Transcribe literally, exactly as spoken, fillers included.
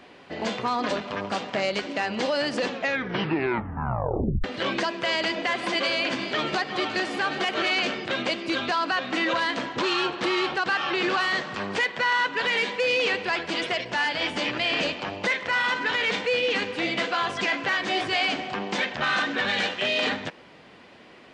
Comprendre quand elle est amoureuse, elle vous quand elle t'a cédé, toi tu te sens flatté et tu t'en vas plus loin. Oui, tu t'en vas plus loin. Fais pas pleurer les filles, toi qui ne sais pas les aimer. Fais pas pleurer les filles, tu ne penses qu'à t'amuser. Fais pas pleurer les filles.